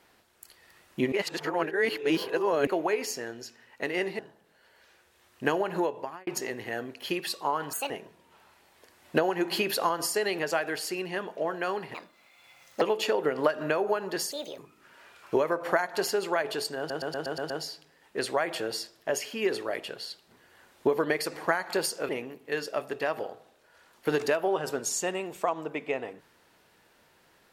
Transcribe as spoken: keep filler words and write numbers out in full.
You take away sins, and in him. No one who abides in him keeps on sinning. No one who keeps on sinning has either seen him or known him. Little children, let no one deceive you. Whoever practices righteousness is righteous as he is righteous. Whoever makes a practice of sinning is of the devil, for the devil has been sinning from the beginning.